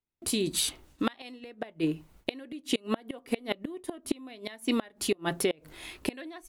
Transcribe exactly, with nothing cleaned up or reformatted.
Tich, ma en Labour Day, en odiechieng' ma jo Kenya duto timo e nyasi mar tiyo matek. Kendo nyasi